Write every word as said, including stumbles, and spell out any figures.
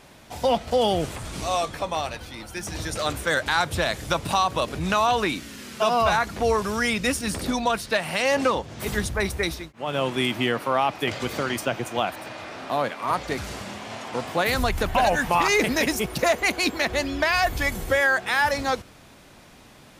Oh, oh. Oh, come on, Achieves. This is just unfair. Abcheck, the pop-up, Nolly, the oh. backboard read. This is too much to handle in your space station. one oh lead here for Optic with thirty seconds left. Oh, yeah, Optic. We're playing like the better oh team in this game, and Magic Bear adding a